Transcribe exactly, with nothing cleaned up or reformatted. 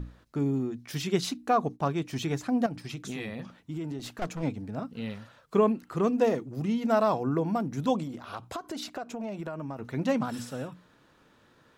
그 주식의 시가 곱하기 주식의 상장 주식수 예. 이게 이제 시가총액입니다. 예. 그럼 그런데 우리나라 언론만 유독 이 아파트 시가총액이라는 말을 굉장히 많이 써요.